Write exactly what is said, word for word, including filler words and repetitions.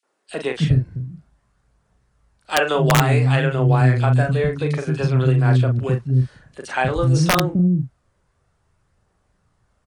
addiction. I don't know why. I don't know why I got that lyrically, because it doesn't really match up with the title of the song.